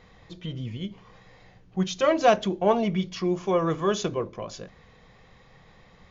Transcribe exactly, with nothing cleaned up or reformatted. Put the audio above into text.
P D V, which turns out to only be true for a reversible process.